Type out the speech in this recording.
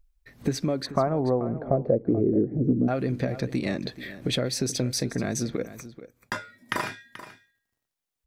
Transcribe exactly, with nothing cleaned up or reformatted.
This mug's final role in contact behavior has a loud impact at the end, which our system synchronizes with.